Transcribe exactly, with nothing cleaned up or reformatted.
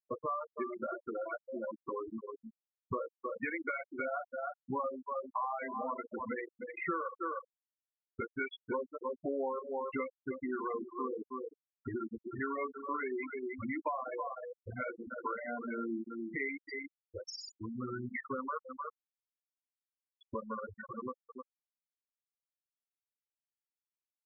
getting back to that, you know, story, but, but getting back to that, that was, was I wanted to make, make sure, sure that this wasn't for just the Heroes three. Because the Heroes three, when you buy it, it has a brand new case, that's swimmer and trimmer, swimmer and trimmer.